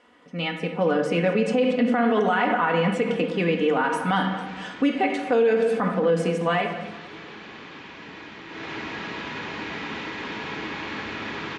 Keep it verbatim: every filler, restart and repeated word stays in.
Nancy Pelosi that we taped in front of a live audience at K Q A D last month. We picked photos from Pelosi's life